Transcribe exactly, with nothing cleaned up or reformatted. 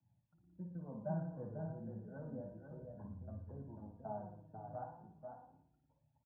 This will benefit in the early education from favorable ties to practice.